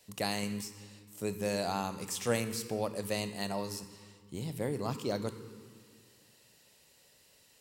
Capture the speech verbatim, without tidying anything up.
games for the um, extreme sport event, and I was, yeah, very lucky. I got